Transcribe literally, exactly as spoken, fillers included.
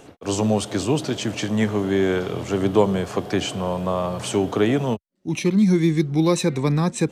Розумовські зустрічі в Чернігові вже відомі фактично на всю Україну. У Чернігові відбулася дванадцята